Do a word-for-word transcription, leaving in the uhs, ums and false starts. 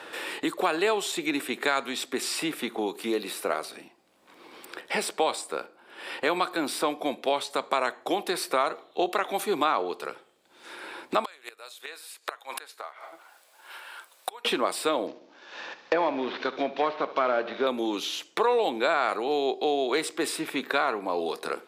E qual é o significado específico que eles trazem? Resposta: é uma canção composta para contestar ou para confirmar a outra. Na maioria das vezes, para contestar. Continuação é uma música composta para, digamos, prolongar ou, ou especificar uma outra.